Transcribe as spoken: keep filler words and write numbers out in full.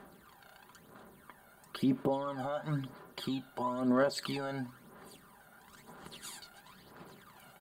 Keep on hunting, keep on rescuing.